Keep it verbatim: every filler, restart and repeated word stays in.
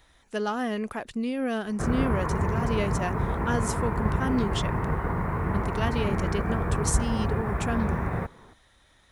The lion crept nearer and nearer to the gladiator, as for companionship, and the gladiator did not recede or tremble.